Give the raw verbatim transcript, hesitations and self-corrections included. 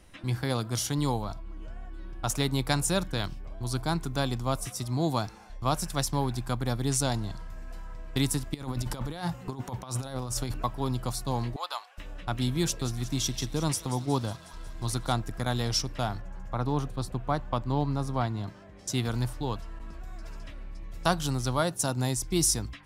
Михаила Горшенева. Последние концерты музыканты дали двадцать седьмого — двадцать восьмого декабря в Рязани. тридцать первого декабря группа поздравила своих поклонников с Новым годом, объявив, что с две тысячи четырнадцатого года музыканты Короля и Шута продолжат выступать под новым названием «Северный флот». Также называется одна из песен,